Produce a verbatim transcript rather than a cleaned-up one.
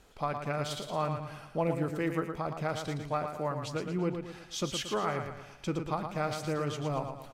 podcast on one of your favorite podcasting platforms, that you would subscribe to the podcast there as well.